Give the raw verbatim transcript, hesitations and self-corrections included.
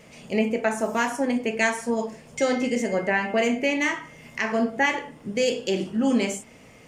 en este paso a paso, en este caso Chonchi, que se encontraba en cuarentena, a contar del lunes